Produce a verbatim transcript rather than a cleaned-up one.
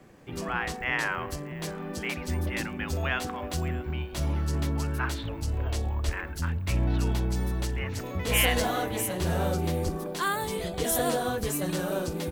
Right now, ladies and gentlemen, welcome with me, Olasumbo and Adito. Let's get it. Yes, I love, yes, I love you. I yes, I love, yes, I love you.